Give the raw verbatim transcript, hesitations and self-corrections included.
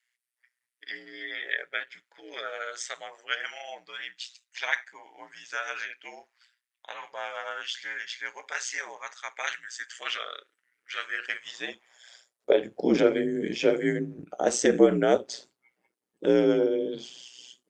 Et bah, du coup, heu, ça m'a vraiment donné une petite claque au au visage et tout. Alors, bah, je l'ai je l'ai repassé au rattrapage, mais cette fois, j'a j'avais révisé. Bah, du coup, j'avais eu j'avais eu une assez bonne note. Heu